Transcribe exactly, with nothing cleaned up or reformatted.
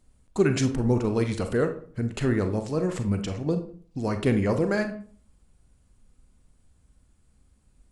Couldn't you promote a lady's affair and carry a love letter from a gentleman like any other man?